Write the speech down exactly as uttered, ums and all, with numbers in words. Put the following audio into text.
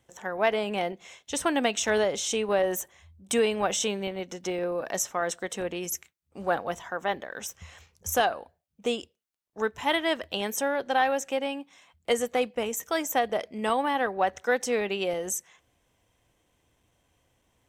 her wedding, and just wanted to make sure that she was doing what she needed to do as far as gratuities went with her vendors. So the repetitive answer that I was getting is that they basically said that no matter what the gratuity is,